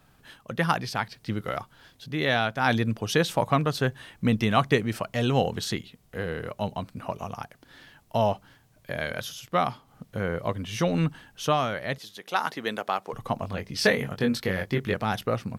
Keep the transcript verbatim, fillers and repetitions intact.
Og det har de sagt, de vil gøre. Så det er, der er lidt en proces for at komme der til, men det er nok det, vi for alvor vil se, øh, om, om den holder eller ej. Og øh, altså, så spørger øh, organisationen, så er de så klar, de venter bare på, at der kommer den rigtige sag, og den skal, det bliver bare et spørgsmål